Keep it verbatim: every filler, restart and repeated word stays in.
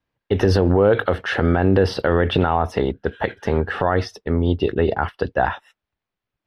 It is a work of tremendous originality depicting Christ immediately after death.